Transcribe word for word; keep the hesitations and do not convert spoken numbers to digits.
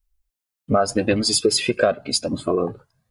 Mas devemos especificar o que estamos falando.